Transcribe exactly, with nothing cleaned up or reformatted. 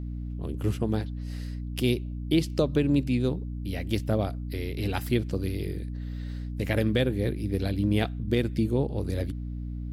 o incluso más, que esto ha permitido, y aquí estaba eh, el acierto de, de Karen Berger y de la línea Vértigo o de la